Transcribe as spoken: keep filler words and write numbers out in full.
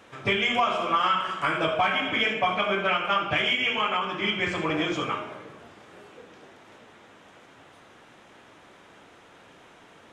தெளிவா சொன்னா அந்த படிப்பு என் பக்கம் இருந்தால் தான் தைரியமா நான் வந்து டீல் பேச முடிஞ்சதுன்னு சொன்னான்.